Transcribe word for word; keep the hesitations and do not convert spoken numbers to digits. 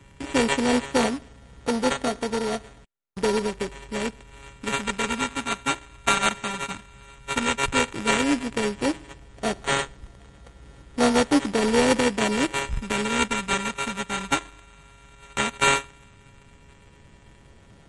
functional form in this category of derivatives, right? This is the derivative of the power function. So let's take y is equal to x. Now what is del y by del x? Del y by del x is equal to x